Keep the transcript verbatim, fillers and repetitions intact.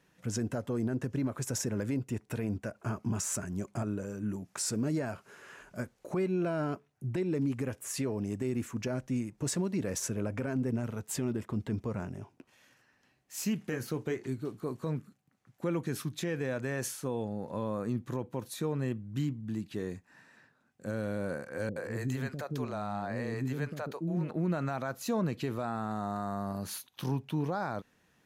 presentato in anteprima questa sera alle venti e trenta a Massagno al Lux. Maillard, eh, quella delle migrazioni e dei rifugiati possiamo dire essere la grande narrazione del contemporaneo? Sì, penso pe- con quello che succede adesso uh, in proporzioni bibliche uh, è diventato, la, è diventato un, una narrazione che va a strutturare